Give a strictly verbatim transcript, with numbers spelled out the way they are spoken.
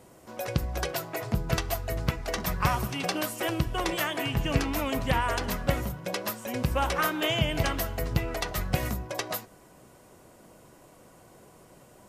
Afrique seen doom yaa ngi jëm mondial ba suñ fa amee ndam